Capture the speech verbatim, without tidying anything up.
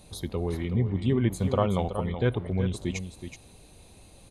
світової війни будівлі Центрального комітету комуністичної